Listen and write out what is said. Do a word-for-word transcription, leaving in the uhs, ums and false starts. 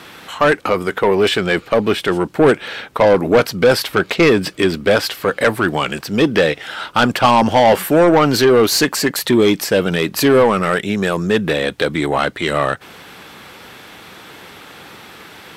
part of the coalition. They've published a report called What's Best for Kids is Best for Everyone. It's midday. I'm Tom Hall, four one zero, six six two, eight seven eight zero, and our email midday at W I P R.